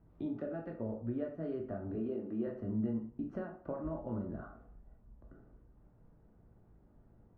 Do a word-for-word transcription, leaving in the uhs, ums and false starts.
Interneteko bilatzaileetan gehien bilatzen den hitza porno omen da.